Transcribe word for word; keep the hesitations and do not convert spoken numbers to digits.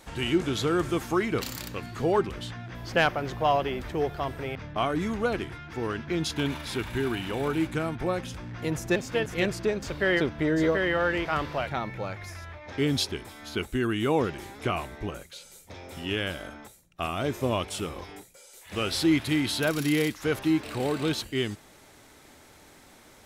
Do you deserve the freedom of cordless? Snap-on's a quality tool company. Are you ready for an instant superiority complex? Instant, instant, instant superior, superior, superiority complex. complex. Instant superiority complex. Yeah, I thought so. The C T seventy-eight fifty cordless Im